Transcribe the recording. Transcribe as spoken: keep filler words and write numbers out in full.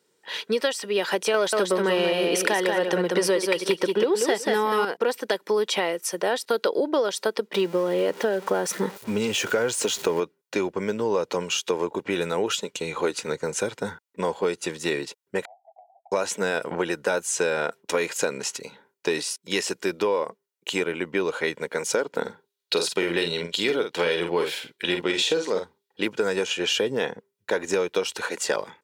Не то чтобы я хотела, чтобы, чтобы мы искали в этом эпизоде какие-то плюсы, плюсы, но просто так получается, да, что-то убыло, что-то прибыло, и это классно. Мне еще кажется, что вот ты упомянула о том, что вы купили наушники и ходите на концерты, но ходите в девять. Мне кажется, классная валидация твоих ценностей. То есть, если ты до Киры любила ходить на концерты, то с появлением Киры твоя любовь либо исчезла, либо ты найдешь решение, как делать то, что ты хотела.